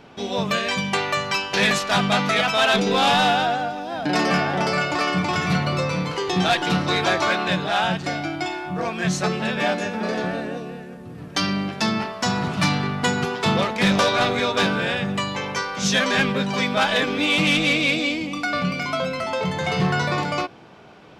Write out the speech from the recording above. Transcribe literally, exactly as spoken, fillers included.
De esta patria paraguaya, la yuca y la pendelaya, promesas de ver de ver. Porque hoga vio bebé, se me embucuiba en mí.